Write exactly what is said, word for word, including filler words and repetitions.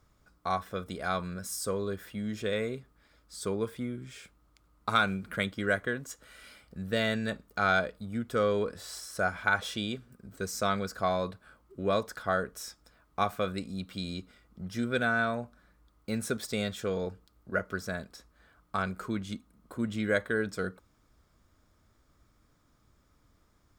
off of the album Solifuge, Solifuge on Cranky Records. Then uh, Yuto Sahashi, the song was called Weltkart, off of the E P Juvenile, Insubstantial, Represent on Kuji, Kuji Records or